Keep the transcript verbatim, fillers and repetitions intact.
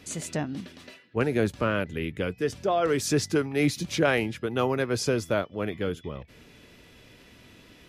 system. When it goes badly, you go, this diary system needs to change, but no one ever says that when it goes well.